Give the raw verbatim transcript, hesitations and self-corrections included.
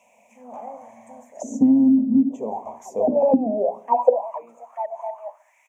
Sam Mitchell. So.